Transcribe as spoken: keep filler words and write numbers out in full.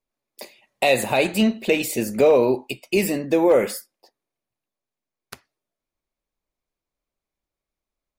As hiding places go, it isn't the worst.